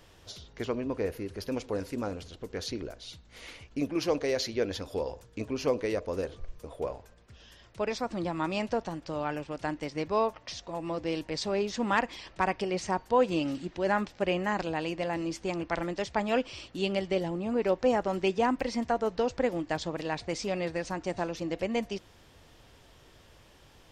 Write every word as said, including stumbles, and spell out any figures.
que es lo mismo que decir que estemos por encima de nuestras propias siglas, incluso aunque haya sillones en juego, incluso aunque haya poder en juego. Por eso hace un llamamiento tanto a los votantes de Vox como del P S O E y Sumar para que les apoyen y puedan frenar la ley de la amnistía en el Parlamento español y en el de la Unión Europea, donde ya han presentado dos preguntas sobre las cesiones de Sánchez a los independentistas.